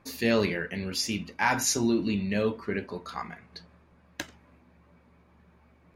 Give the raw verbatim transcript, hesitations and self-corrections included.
failure and received absolutely no critical comment.